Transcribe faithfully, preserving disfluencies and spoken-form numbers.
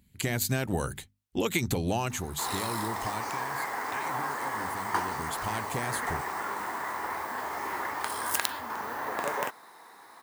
Podcast Network. Looking to launch or scale your podcast? I Hear Everything delivers podcast